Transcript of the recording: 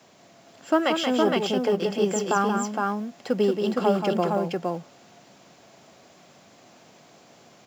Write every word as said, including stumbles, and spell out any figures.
Firm action will be taken if it is found to be incorrigible.